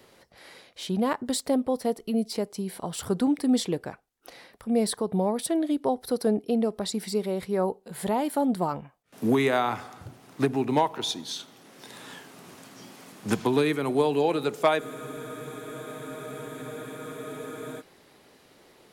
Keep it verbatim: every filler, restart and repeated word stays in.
China bestempelt het initiatief als gedoemd te mislukken. Premier Scott Morrison riep op tot een Indo-Pacifische regio vrij van dwang. We are liberal democracies that believe in a world order that favors